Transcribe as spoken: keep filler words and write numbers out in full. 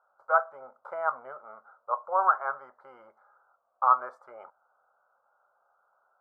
expecting Cam Newton, the former M V P, on this team.